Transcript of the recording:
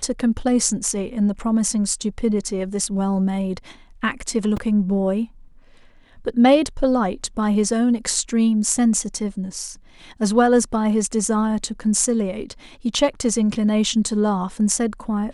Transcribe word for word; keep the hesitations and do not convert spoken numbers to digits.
utter complacency in the promising stupidity of this well-made, active-looking boy, but made polite by his own extreme sensitiveness, as well as by his desire to conciliate, he checked his inclination to laugh and said quietly,